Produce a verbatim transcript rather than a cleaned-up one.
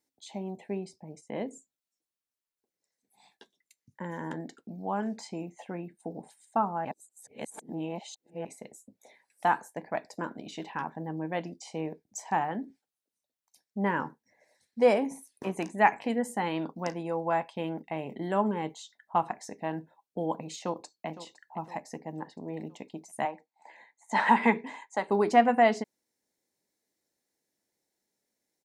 chain three spaces, and one, two, three, four, five spaces. That's the correct amount that you should have, and then we're ready to turn. Now, this is exactly the same whether you're working a long edge half hexagon or a short edged half hexagon. That's really tricky to say. So, so for whichever version